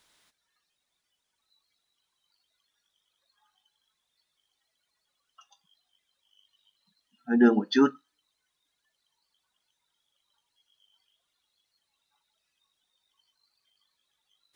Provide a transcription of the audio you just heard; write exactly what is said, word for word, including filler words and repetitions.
Hơi đưa một chút.